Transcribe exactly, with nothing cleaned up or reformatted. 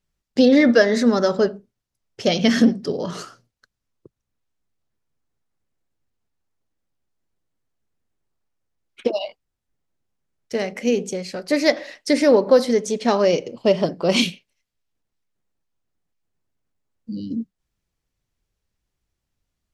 比日本什么的会便宜很多。对，可以接受，就是就是我过去的机票会会很贵。嗯，